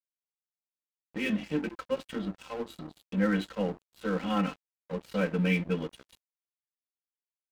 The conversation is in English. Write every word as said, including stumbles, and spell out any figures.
They inhabit clusters of houses in areas called Serhana outside the main villages.